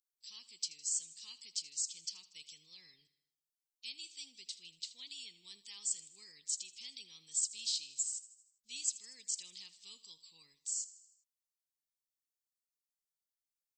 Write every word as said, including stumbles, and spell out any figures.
Cockatoos. Some cockatoos can talk. They can learn anything between twenty and one thousand words depending on the species. These birds don't have vocal cords.